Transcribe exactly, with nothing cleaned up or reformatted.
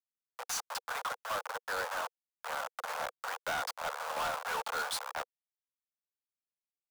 it's, it's a pretty quick market up there right now. Yeah, pretty fast. Having a lot of realtors and